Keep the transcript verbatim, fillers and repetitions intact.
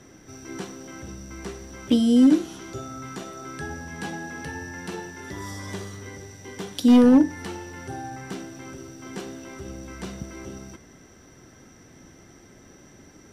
P Q